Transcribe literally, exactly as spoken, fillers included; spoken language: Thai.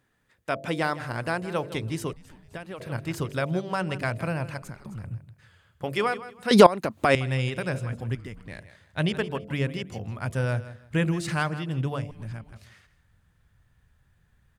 แต่พยายามหาด้านที่เราเก่งที่สุดด้านที่เราถนัดที่สุดและมุ่งมั่นในการพัฒนาทักษะตรงนั้นผมคิดว่าถ้าย้อนกลับไปในตั้งแต่สมัยผมเด็กๆเนี่ยอันนี้เป็นบทเรียนที่ผมอาจจะเรียนรู้ช้าไปนิดนึงด้วยนะครับ